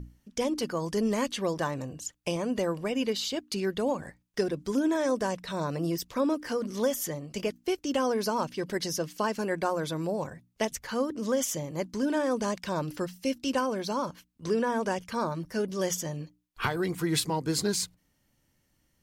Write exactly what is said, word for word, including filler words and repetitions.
Dentigold and natural diamonds. And they're ready to ship to your door. Go to Blue Nile dot com and use promo code LISTEN to get fifty dollars off your purchase of five hundred dollars or more. That's code LISTEN at Blue Nile dot com for fifty dollars off. Blue Nile dot com, code LISTEN. Hiring for your small business?